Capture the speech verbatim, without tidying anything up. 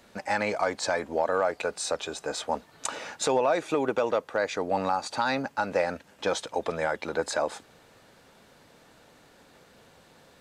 any outside water outlets such as this one. So allow flow to build up pressure one last time and then just open the outlet itself.